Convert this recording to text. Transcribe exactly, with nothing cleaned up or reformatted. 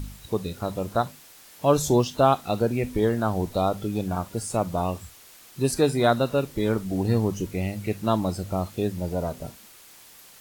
کو دیکھا کرتا اور سوچتا اگر یہ پیڑ نہ ہوتا تو یہ ناقص سا باغ جس کے زیادہ تر پیڑ بوڑھے ہو چکے ہیں کتنا مضحکہ خیز نظر آتا۔